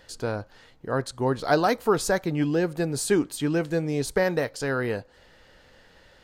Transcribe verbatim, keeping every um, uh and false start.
Just, uh, your art's gorgeous. I like for a second you lived in the suits. You lived in the spandex area.